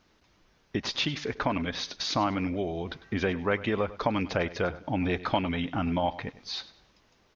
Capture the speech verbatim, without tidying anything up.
Its chief economist, Simon Ward, is a regular commentator on the economy and markets.